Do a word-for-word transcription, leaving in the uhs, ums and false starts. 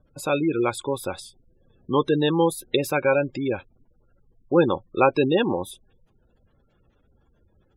salir las cosas. No tenemos esa garantía. Bueno, la tenemos.